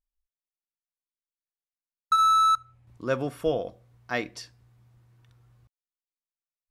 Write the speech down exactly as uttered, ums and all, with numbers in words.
Level four, eight.